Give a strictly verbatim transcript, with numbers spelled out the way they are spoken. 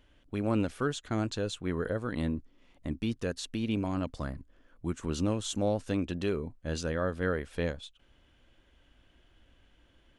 We won the first contest we were ever in and beat that speedy monoplane, which was no small thing to do, as they are very fast.